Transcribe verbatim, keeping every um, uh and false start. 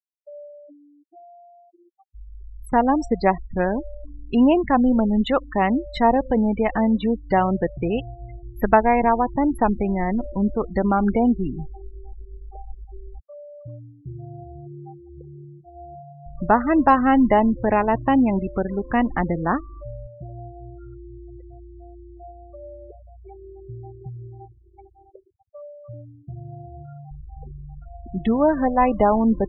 Salam sejahtera, ingin kami menunjukkan cara penyediaan jus daun betik sebagai rawatan sampingan untuk demam denggi. Bahan-bahan dan peralatan yang diperlukan adalah dua helai daun betik